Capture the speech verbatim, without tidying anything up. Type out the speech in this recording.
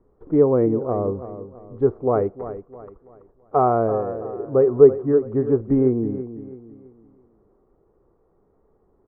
feeling of just like, uh, like, like you're, you're just being